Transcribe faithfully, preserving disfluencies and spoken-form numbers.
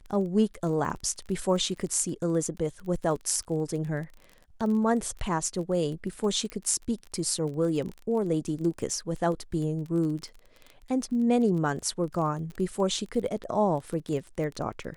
A week elapsed before she could see Elizabeth without scolding her. A month passed away before she could speak to Sir William or Lady Lucas without being rude. And many months were gone before she could at all forgive their daughter.